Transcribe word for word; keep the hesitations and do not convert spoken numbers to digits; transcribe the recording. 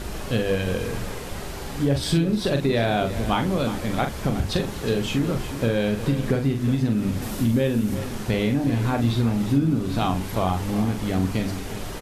Øh, jeg synes, at det er på mange måder en ret kompetent øh, shooter. Øh, det de gør, det er ligesom imellem banerne, har de sådan nogle vidneudsagn fra nogle af de amerikanske